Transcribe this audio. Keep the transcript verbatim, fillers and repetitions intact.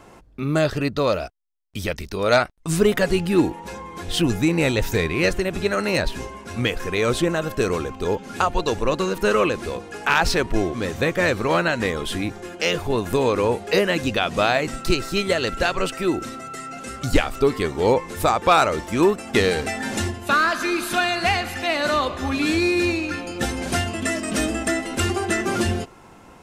Μέχρι τώρα. Γιατί τώρα βρήκα την Q. Σου δίνει ελευθερία στην επικοινωνία σου. Με χρέωση ένα δευτερόλεπτο από το πρώτο δευτερόλεπτο. Άσε που με δέκα ευρώ ανανέωση έχω δώρο ένα γιγαμπάιτ και χίλια λεπτά προς Q. Γι' αυτό κι εγώ θα πάρω Q και... θα ζήσω ελεύθερο πουλί.